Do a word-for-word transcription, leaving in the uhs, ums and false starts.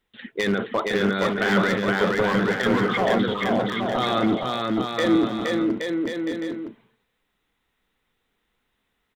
in the in the fabric and the cost. Um, um, and and and and.